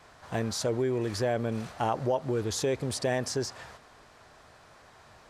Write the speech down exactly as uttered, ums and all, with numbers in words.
And so we will examine uh, what were the circumstances.